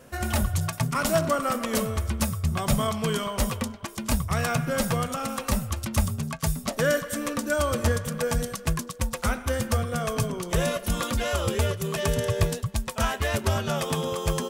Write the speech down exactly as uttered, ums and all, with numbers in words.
Adégbola mi o, màmá Múyọ̀, aya Adégbola. Yétúndé o Yétúndé, Adégbola o. Yétúndé o Yétúndé, Adégbola o.